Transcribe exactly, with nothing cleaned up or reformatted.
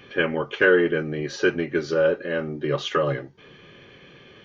him were carried in the Sydney Gazette and the Australian.